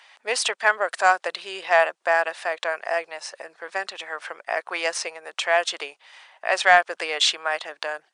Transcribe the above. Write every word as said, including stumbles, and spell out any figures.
Mister Pembroke thought that he had a bad effect on Agnes and prevented her from acquiescing in the tragedy as rapidly as she might have done.